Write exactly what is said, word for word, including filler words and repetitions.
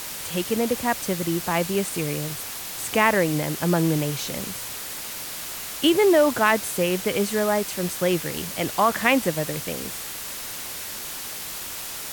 taken into captivity by the Assyrians, scattering them among the nations. Even though God saved the Israelites from slavery and all kinds of other things,